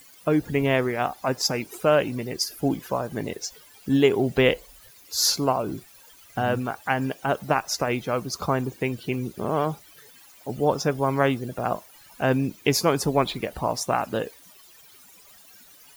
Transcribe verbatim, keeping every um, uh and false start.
opening area, I'd say thirty minutes, forty-five minutes, little bit slow. Um, and at that stage, I was kind of thinking, oh, what's everyone raving about? Um, it's not until once you get past that that